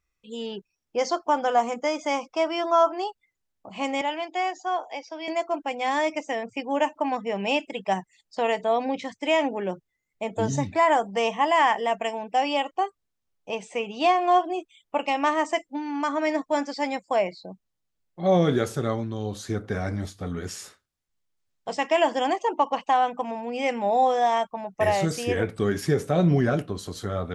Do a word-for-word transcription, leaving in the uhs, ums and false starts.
Y, y eso cuando la gente dice, es que vi un ovni, generalmente eso, eso viene acompañado de que se ven figuras como geométricas, sobre todo muchos triángulos. Entonces, Sí, claro, deja la, la pregunta abierta, eh, ¿serían ovnis? Porque además hace más o menos cuántos años fue eso. oh, ya será unos siete años tal vez. O sea que los drones tampoco estaban como muy de moda, como para Eso es decir, cierto, y sí, estaban muy altos, o sea,